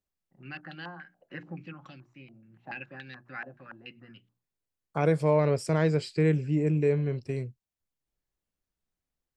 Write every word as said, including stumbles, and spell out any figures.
المكنة اف ميتين وخمسين، مش عارف يعني هتبقى عارفها ولا ايه الدنيا. عارفها اه، انا بس انا عايز اشتري الفي ال ام ميتين.